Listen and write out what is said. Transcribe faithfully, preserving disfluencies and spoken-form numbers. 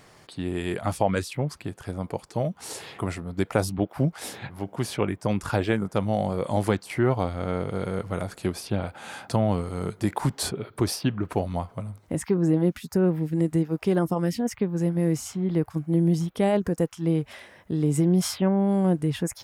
qui est information, ce qui est très important. Comme je me déplace beaucoup, beaucoup sur les temps de trajet, notamment euh, en voiture, euh, voilà, ce qui est aussi un temps euh, d'écoute possible pour moi. Voilà. Est-ce que vous aimez plutôt, vous venez d'évoquer l'information, est-ce que vous aimez aussi le contenu musical, peut-être les, les émissions, des choses qui